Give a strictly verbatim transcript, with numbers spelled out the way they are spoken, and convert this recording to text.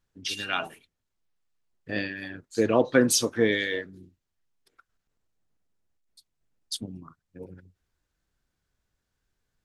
in generale. Eh, però penso che, insomma, eh,